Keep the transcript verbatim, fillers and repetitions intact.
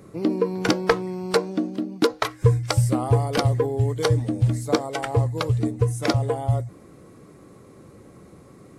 Salagodemo, salagodemo, salad.